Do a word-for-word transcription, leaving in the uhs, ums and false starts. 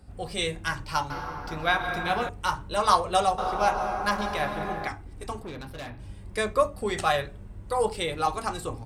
โอเคอ่ะทำถึงแม้ถึงแม้ว่าอ่ะแล้วเราแล้วเราคิดว่าหน้าที่แกเป็นผู้กำกับที่ต้องคุยกับนักแสดงแกก็คุยไปก็โอเคเราก็ทำในส่วนของ